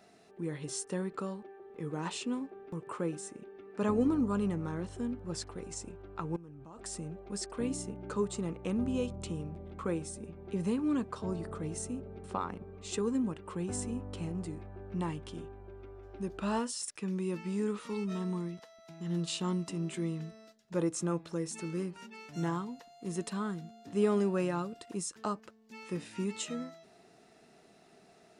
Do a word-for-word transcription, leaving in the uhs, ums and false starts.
We are hysterical, irrational, or crazy. But a woman running a marathon was crazy. A woman boxing was crazy. Coaching an N B A team, crazy. If they want to call you crazy, fine. Show them what crazy can do. Nike. The past can be a beautiful memory, an enchanting dream, but it's no place to live. Now is the time. The only way out is up. The future